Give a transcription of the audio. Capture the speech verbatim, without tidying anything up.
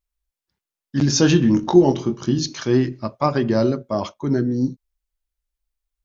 Il s'agit d'une coentreprise créée à parts égales par Konami.